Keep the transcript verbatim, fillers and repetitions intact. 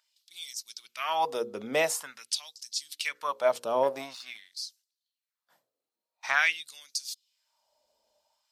experience with, with all the, the mess and the talk that you've kept up after all these years, how are you going to